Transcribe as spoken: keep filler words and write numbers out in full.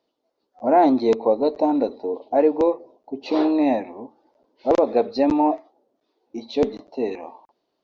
warangiye kuwa gatandatu aribwo ku Cyumweru babagabyemo icyo gitero